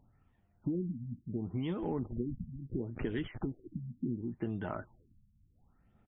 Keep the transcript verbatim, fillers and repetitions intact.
Hier und welches Gericht in Rücken da?